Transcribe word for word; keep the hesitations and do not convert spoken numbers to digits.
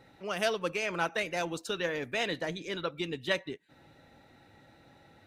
one hell of a game, and I think that was to their advantage that he ended up getting ejected.